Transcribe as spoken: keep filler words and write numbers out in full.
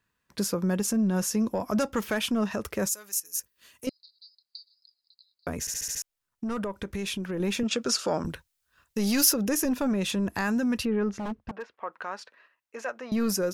practice of medicine, nursing, or other professional healthcare services. No doctor-patient relationship is formed. The use of this information and the materials linked to this podcast is at the user's